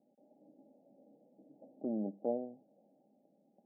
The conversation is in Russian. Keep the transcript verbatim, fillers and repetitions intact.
Ты не понял.